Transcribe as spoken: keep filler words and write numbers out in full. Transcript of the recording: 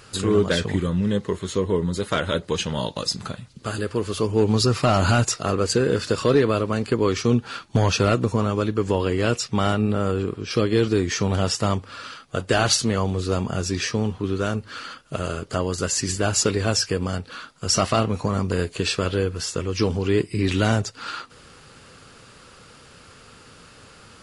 رو در پیرامون پروفسور هرمز فرحت با شما آغاز می‌کنیم. بله، پروفسور هرمز فرحت، البته افتخاریه برای من که با ایشون معاشرت می‌کنم، ولی به واقعیت من شاگرد ایشون هستم و درس می‌آموزم از ایشون. حدوداً دوازده سیزده سالی هست که من سفر می‌کنم به کشور به اصطلاح جمهوری ایرلند